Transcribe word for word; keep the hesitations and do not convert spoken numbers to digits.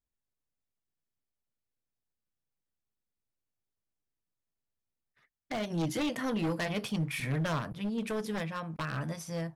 哎，你这一趟旅游感觉挺值的，就一周基本上把那些